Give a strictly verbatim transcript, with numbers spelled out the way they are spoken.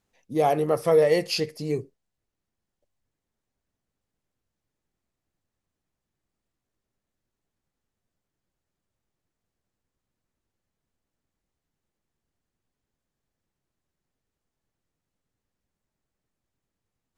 يعني ما فرقتش كتير.